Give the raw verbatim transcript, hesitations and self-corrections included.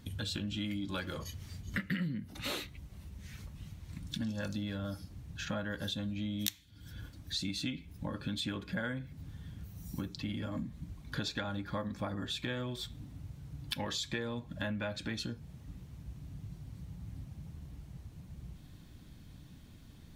S N G Lego. And you have the uh, Strider S N G C C, or concealed carry, with the um, Cascadi carbon fiber scales, or scale and backspacer.